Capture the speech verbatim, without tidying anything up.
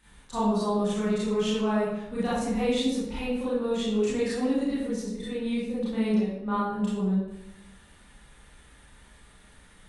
Tom was almost ready to rush away, with that impatience of painful emotion which makes one of the differences between youth and maiden, man and woman.